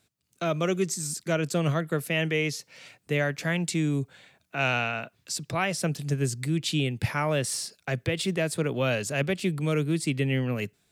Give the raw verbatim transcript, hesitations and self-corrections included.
uh, Moto Goods has got its own hardcore fan base. They are trying to uh, supply something to this Gucci and Palace. I bet you that's what it was. I bet you Moto Guzzi didn't even really